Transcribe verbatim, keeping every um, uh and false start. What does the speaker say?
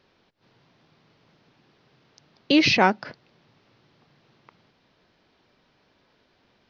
ишак